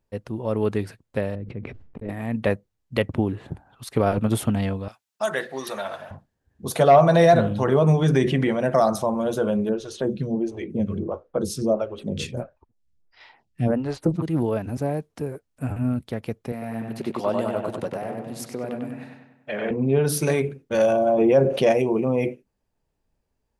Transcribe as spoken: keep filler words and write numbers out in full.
है तू, और वो देख सकता है, क्या कहते हैं, डेथ डेडपूल। उसके बारे में तो सुना ही होगा। हाँ, डेडपूल सुना है मैंने। उसके अलावा मैंने यार हम्म। थोड़ी बहुत मूवीज देखी भी है। मैंने ट्रांसफॉर्मर्स, एवेंजर्स, इस टाइप की मूवीज देखी हैं थोड़ी बहुत, पर इससे ज्यादा कुछ नहीं अच्छा। देखा। एवेंजर्स तो पूरी वो है ना शायद, अ, क्या कहते हैं, मुझे रिकॉल नहीं हो रहा, कुछ बताया एवेंजर्स के बारे में। एवेंजर्स लाइक यार क्या ही बोलूं, एक